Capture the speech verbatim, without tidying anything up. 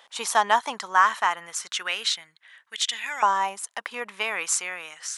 She saw nothing to laugh at in the situation, which to her eyes appeared very serious.